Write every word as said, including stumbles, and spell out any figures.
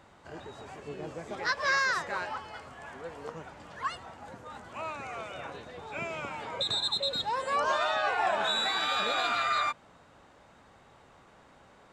Scott.